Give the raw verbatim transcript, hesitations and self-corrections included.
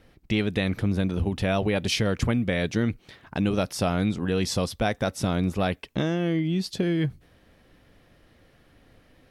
David then comes into the hotel. We had to share a twin bedroom. I know that sounds really suspect. That sounds like, uh, used to...